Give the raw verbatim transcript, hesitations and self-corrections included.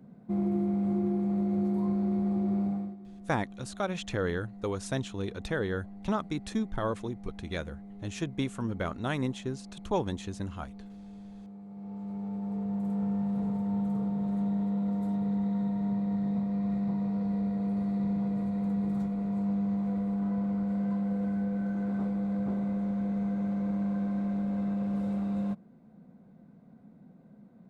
In fact, a Scottish Terrier, though essentially a terrier, cannot be too powerfully put together, and should be from about nine inches to twelve inches in height.